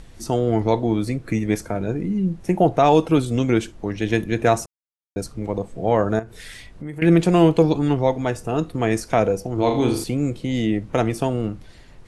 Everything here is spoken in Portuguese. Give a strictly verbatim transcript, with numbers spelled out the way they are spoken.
São jogos incríveis, cara. E sem contar outros números, tipo G T A como God of War, né? Infelizmente eu não, tô, não jogo mais tanto, mas, cara, são jogos, assim, que pra mim são